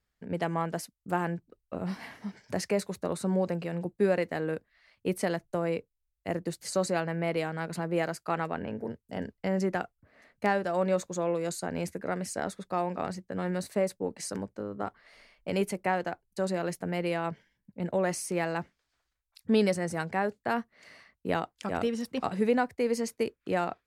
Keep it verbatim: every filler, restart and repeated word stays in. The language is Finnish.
mitä mä oon tässä vähän äh, tässä keskustelussa muutenkin on niin kuin pyöritellyt itselle toi erityisesti sosiaalinen media on aika sellainen vieras kanava, niin kuin en, en sitä käytä, on joskus ollut jossain Instagramissa ja joskus kauan kauan sitten noin myös Facebookissa, mutta tota, en itse käytä sosiaalista mediaa, en ole siellä. Minne sen sijaan käyttää. Ja, aktiivisesti? Ja, hyvin aktiivisesti ja